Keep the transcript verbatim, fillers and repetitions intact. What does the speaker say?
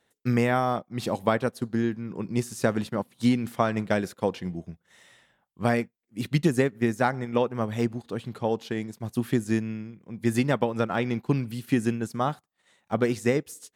mehr mich auch weiterzubilden und nächstes Jahr will ich mir auf jeden Fall ein geiles Coaching buchen. Weil ich biete selbst, wir sagen den Leuten immer, hey, bucht euch ein Coaching, es macht so viel Sinn und wir sehen ja bei unseren eigenen Kunden, wie viel Sinn es macht, aber ich selbst